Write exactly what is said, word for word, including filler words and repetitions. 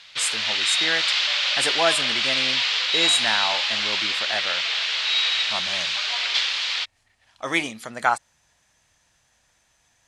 and Holy Spirit, as it was in the beginning, is now, and will be forever. Amen. A reading from the Gospel.